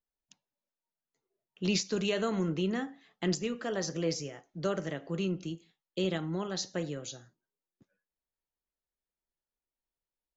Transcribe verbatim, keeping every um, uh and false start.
L'historiador Mundina ens diu que l'església, d'ordre corinti, era molt espaiosa.